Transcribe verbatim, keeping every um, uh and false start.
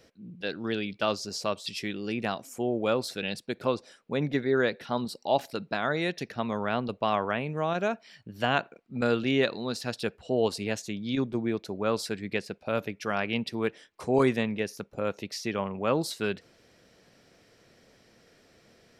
that really does the substitute lead out for Welsford. Because when Gaviria comes off the barrier to come around the Bahrain rider, that Merlier almost has to pause. He has to yield the wheel to Welsford, who gets a perfect drag into it. Coy then gets the perfect sit on Welsford.